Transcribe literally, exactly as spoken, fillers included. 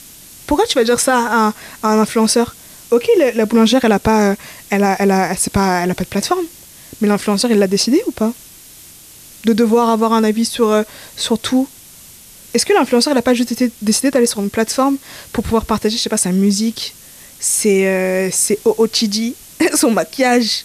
Pourquoi tu vas dire ça à un, à un influenceur? Ok, la, la boulangère, elle a pas, elle a, elle a, c'est pas, elle a pas de plateforme. Mais l'influenceur, il l'a décidé ou pas? De devoir avoir un avis sur, euh, sur tout. Est-ce que l'influenceur, il a pas juste été, décidé d'aller sur une plateforme pour pouvoir partager, je sais pas, sa musique, ses, euh, ses O O T D, son maquillage,